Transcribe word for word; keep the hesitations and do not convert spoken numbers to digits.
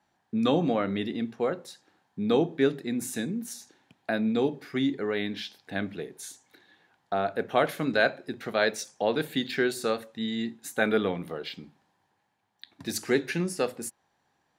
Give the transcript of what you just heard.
no more MIDI import, no built-in synths, and no pre-arranged templates. Uh, apart from that, it provides all the features of the standalone version. Descriptions of the